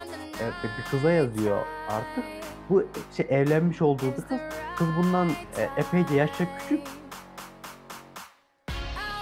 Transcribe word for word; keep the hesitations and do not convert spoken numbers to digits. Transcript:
e, bir kıza yazıyor artık. Bu şey, evlenmiş olduğu bir kız. Kız bundan e, epeyce yaşça küçük.